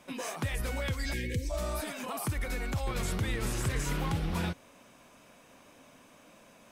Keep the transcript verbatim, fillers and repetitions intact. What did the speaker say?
That's the way we like the wood. I'm sicker than an oil spill. She said she won't, but I